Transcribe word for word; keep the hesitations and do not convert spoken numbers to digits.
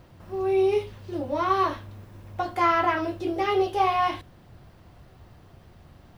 เฮ้ยหรือว่าปะการังมันกินได้ไหมแก